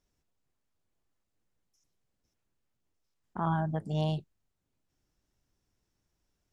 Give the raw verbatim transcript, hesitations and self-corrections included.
Ờ, được nghe.